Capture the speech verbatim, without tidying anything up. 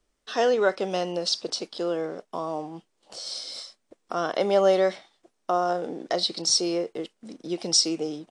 highly recommend this particular um, uh, emulator. Um, as you can see, it, it, you can see the